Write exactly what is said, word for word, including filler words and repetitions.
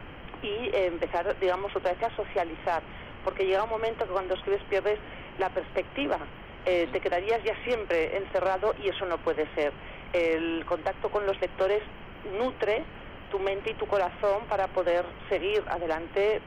y eh, empezar, digamos, otra vez a socializar, porque llega un momento que cuando escribes pierdes la perspectiva, eh, te quedarías ya siempre encerrado y eso no puede ser. El contacto con los lectores nutre tu mente y tu corazón para poder seguir adelante